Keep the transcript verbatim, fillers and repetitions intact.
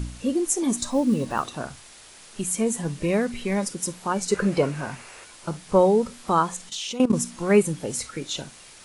Higginson has told me about her. He says her bare appearance would suffice to condemn her. A bold, fast, shameless, brazen-faced creature,